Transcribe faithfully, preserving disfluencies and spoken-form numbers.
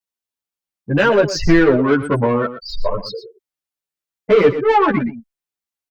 And now let's hear a word from our sponsor. Hey, if you're already